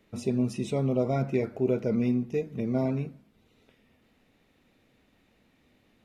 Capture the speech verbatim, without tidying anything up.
se non si sono lavati accuratamente le mani